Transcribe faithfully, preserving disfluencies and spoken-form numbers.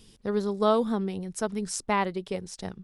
There was a low humming, and something spatted against him.